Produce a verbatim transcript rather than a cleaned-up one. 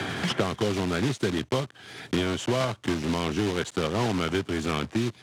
J'étais encore journaliste à l'époque, et un soir que je mangeais au restaurant, on m'avait présenté